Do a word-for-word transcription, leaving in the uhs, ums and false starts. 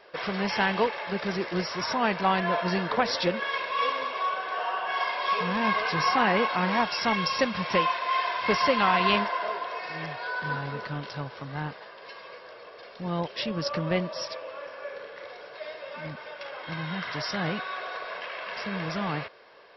From this angle, because it was the sideline that was in question. I have to say, I have some sympathy for Sing Ai-ying. No, we can't tell from that. Well, she was convinced. And I have to say, so was I.